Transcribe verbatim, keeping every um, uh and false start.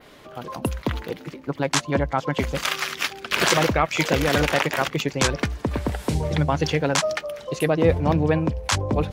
दिखा देता हूँ। लुक लाइक दिस, ये ट्रांसपेरेंट शीट्स है। इसके बाद क्राफ्ट शीट्स आई है, अलग अलग टाइप के क्राफ्ट की शीट्स हैं ये वाले। इसमें पाँच से छः कलर है। इसके बाद ये नॉन वुवन